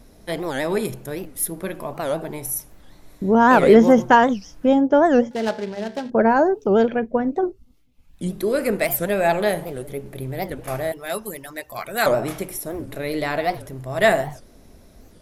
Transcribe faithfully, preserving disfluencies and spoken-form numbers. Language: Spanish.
de nuevo y estoy súper copada con eso. Wow, Eh, ¿les vos- estás viendo desde la primera temporada todo el recuento? y tuve que empezar a verla desde la tri- primera temporada de nuevo porque no me acordaba, viste que son re largas las temporadas.